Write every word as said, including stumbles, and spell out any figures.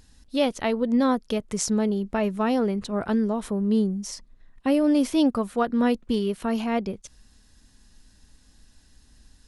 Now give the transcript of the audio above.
Yet I would not get this money by violent or unlawful means. I only think of what might be if I had it.